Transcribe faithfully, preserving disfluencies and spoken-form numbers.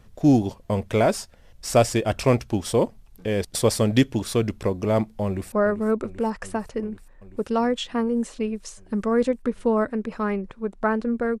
cours en classe, ça c'est à trente pour cent, et soixante-dix pour cent du programme on le fait. Wore a robe of black satin, with large hanging sleeves, embroidered before and behind with Brandenburg